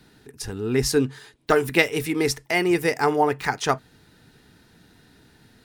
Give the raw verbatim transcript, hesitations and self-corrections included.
to listen. Don't forget, if you missed any of it and want to catch up,